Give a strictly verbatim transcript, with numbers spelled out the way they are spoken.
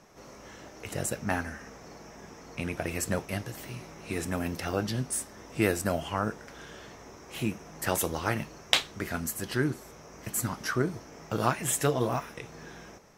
It doesn't matter. Anybody has no empathy. He has no intelligence. He has no heart. He tells a lie and it becomes the truth. It's not true. A lie is still a lie.